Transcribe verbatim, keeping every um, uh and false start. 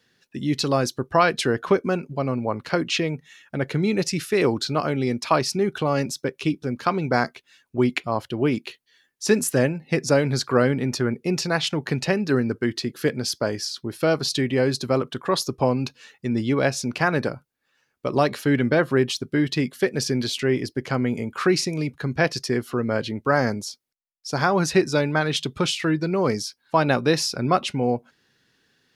that utilize proprietary equipment, one-on-one coaching, and a community feel to not only entice new clients, but keep them coming back week after week. Since then, HitZone has grown into an international contender in the boutique fitness space, with further studios developed across the pond in the U S and Canada. But like food and beverage, the boutique fitness industry is becoming increasingly competitive for emerging brands. So how has HitZone managed to push through the noise? Find out this and much more